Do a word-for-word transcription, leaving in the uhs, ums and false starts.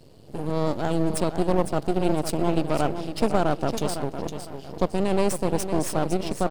a inițiativelor Partidului Național Liberal. Ce va arăta acest lucru? Că P N L este responsabil și